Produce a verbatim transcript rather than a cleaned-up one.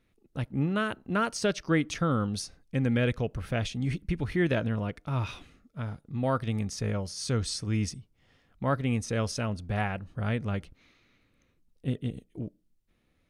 like not not such great terms in the medical profession. You people hear that and they're like, oh, uh, marketing and sales, so sleazy. Marketing and sales sounds bad, right? Like, it, it,